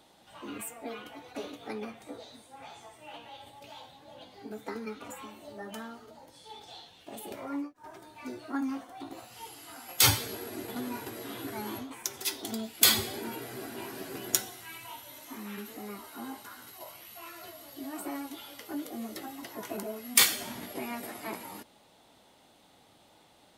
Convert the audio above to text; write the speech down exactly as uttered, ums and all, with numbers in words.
and spread takpan na ito. Butang na ito sa ibabaw. Tapos i-on i-on na ito. I-on na ito guys. I-on na ito. Ayan ko na ito. Diba sa on-on na ito. Para sa